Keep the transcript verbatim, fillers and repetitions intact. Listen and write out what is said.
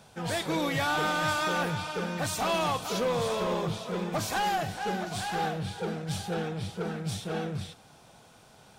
بگوید حساب شد حسین.